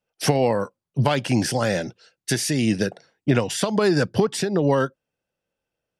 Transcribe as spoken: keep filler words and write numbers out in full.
for Vikings land to see that, you know, somebody that puts in the work